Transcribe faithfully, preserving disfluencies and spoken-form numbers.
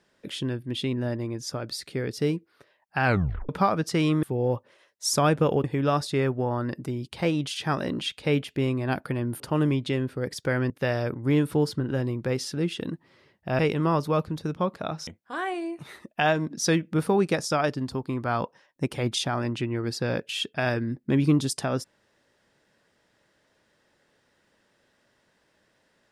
of machine learning and cybersecurity. Um, we're part of a team for Cyber, who last year won the CAGE challenge, CAGE being an acronym for Autonomy Gym for Experiment, their reinforcement learning based solution. Uh, Kate and Miles, welcome to the podcast. Hi. Um, so before we get started in talking about the CAGE challenge and your research, um, maybe you can just tell us.